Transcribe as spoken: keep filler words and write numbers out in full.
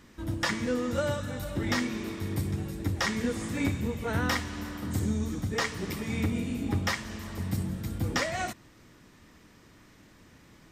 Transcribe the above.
Feel love is free, feel sleep around to the victory.